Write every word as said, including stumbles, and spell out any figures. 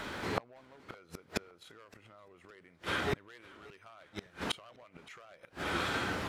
uh, Juan Lopez that uh, Cigar Aficionado was rating. They rated it really high, yeah. So I wanted to try it.